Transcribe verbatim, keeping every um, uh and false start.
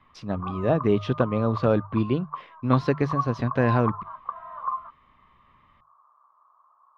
Cinamida. De hecho, también he usado el peeling. No sé qué sensación te ha dejado el